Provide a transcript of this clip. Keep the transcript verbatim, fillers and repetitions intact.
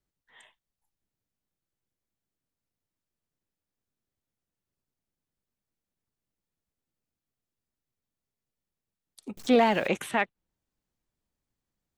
Claro, exacto.